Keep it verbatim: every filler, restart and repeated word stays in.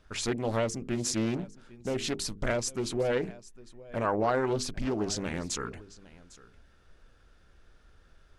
Our signal hasn't been seen, no ships have passed this way, and our wireless appeal isn't answered.